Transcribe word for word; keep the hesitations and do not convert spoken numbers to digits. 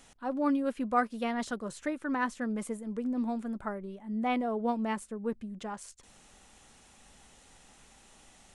I warn you, if you bark again, I shall go straight for Master and Missus and bring them home from the party, and then, oh, won't Master whip you just.